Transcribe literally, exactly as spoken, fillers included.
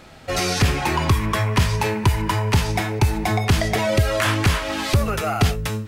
Hold it up.